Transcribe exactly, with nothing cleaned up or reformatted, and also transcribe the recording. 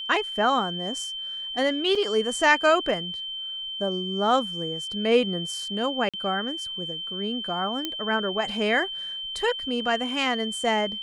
I fell on this, and immediately the sack opened. The loveliest maiden in snow-white garments, with a green garland around her wet hair, took me by the hand and said,